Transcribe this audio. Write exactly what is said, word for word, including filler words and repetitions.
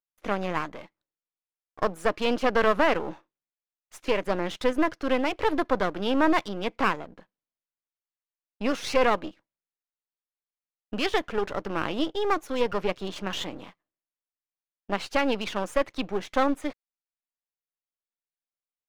stronie Lady. Od zapięcia do roweru, stwierdza mężczyzna, który najprawdopodobniej ma na imię Taleb. Już się robi. Bierze klucz od Mai i mocuje go w jakiejś maszynie. Na ścianie wiszą setki błyszczących,